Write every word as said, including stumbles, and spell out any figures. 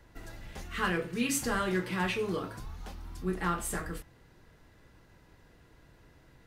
How to restyle your casual look without sacrificing.